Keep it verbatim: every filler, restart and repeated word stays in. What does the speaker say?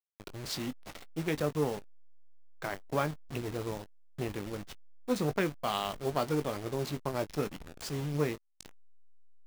东西，一个叫做改观，一个叫做面对问题。为什么会把我把这个两个东西放在这里呢？是因为